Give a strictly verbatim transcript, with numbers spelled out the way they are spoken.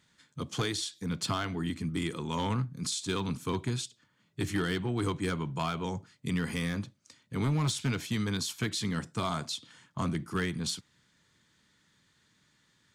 a place in a time where you can be alone and still and focused. If you're able, we hope you have a Bible in your hand. And we want to spend a few minutes fixing our thoughts on the greatness of